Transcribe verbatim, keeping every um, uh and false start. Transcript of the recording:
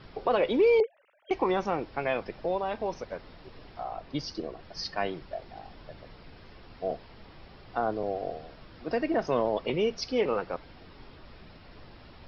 まあだからイメージ、結構皆さん考えるのって校内放送やっていうか、儀式のなんか司会みたいなやつだと思うんですけども、あの、具体的にはその エヌエイチケー のなんか、